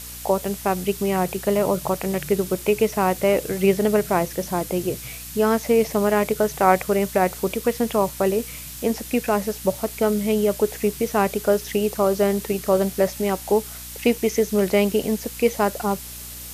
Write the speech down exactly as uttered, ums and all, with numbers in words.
Cotton fabric में article है और कॉटन नट के दुपट्टे के साथ है, रीज़नेबल प्राइस के साथ है। ये यहाँ से समर आर्टिकल स्टार्ट हो रहे हैं फ्लैट फोर्टी परसेंट ऑफ वाले। इन सब की प्राइसेस बहुत कम है। ये आपको three piece articles three thousand three thousand plus में आपको थ्री पीसेस मिल जाएंगे। इन सब के साथ आप